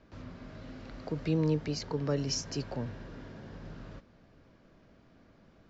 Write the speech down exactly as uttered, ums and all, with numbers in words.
купи мне письку баллистику